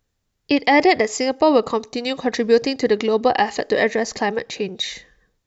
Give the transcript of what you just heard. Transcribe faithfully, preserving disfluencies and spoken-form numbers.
IT added that Singapore will continue contributing to the global effort to address climate change